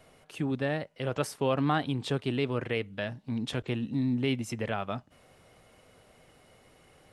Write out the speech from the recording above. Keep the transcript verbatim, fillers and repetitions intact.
chiude e lo trasforma in ciò che lei vorrebbe, in ciò che l- lei desiderava.